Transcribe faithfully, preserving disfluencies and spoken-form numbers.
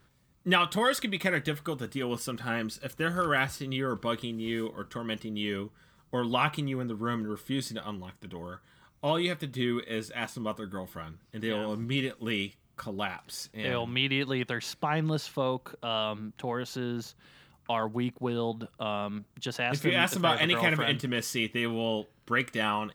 Now, Taurus can be kind of difficult to deal with sometimes. If they're harassing you or bugging you or tormenting you or locking you in the room and refusing to unlock the door, all you have to do is ask them about their girlfriend, and they'll yeah. immediately collapse. And they'll immediately, they're spineless folk. Um, Tauruses are weak-willed. Um, just ask if them you ask them about any kind of intimacy, they will break down